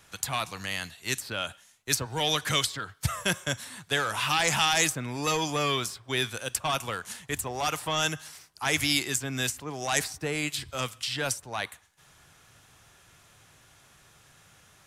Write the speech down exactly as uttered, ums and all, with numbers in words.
the toddler, man, it's a, it's a roller coaster. There are high highs and low lows with a toddler. It's a lot of fun. Ivy is in this little life stage of just like